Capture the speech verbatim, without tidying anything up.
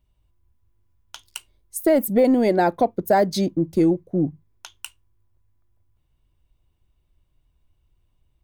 Steeti Benue na-akọpụta ji nke ukwuu.